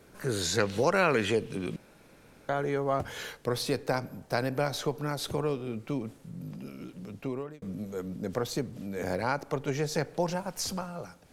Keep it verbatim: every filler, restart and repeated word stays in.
zvoral, že Káliová prostě ta, ta nebyla schopná skoro tu, tu roli prostě hrát, protože se pořád smála.